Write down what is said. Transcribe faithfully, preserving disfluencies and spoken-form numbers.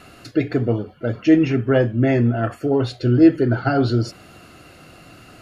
Despicable that gingerbread men are forced to live in houses